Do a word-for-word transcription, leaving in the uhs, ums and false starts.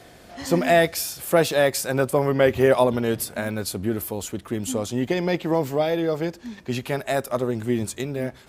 Some eggs, fresh eggs, and that one we make here alle minuut, and it's a beautiful sweet cream sauce. And you can make your own variety of it, because you can add other ingredients in there,